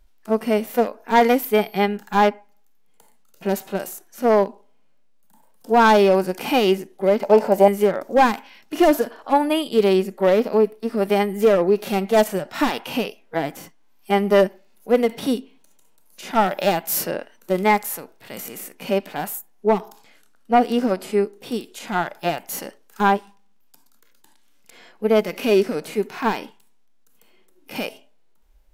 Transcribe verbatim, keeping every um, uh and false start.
Okay, so I less than m I plus plus. So while the k is greater or equal than zero. Why? Because only it is greater or equal than zero, we can get the pi k, right? And uh, when the p chart at uh, the next place is k plus one, not equal to p chart at uh, I, we let k equal to pi k.